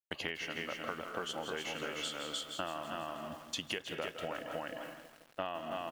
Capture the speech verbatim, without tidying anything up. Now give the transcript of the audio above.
that personalization is um, to get to that point. point. Um,